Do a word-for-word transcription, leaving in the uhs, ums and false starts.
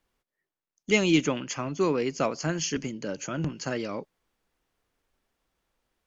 另一种常作为早餐食品的传统菜肴。